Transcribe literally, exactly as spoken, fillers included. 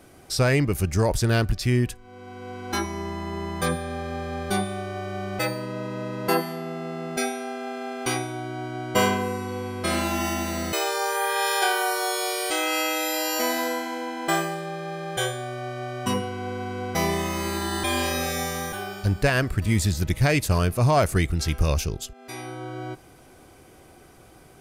Same but for drops in amplitude. And damp reduces the decay time for higher frequency partials.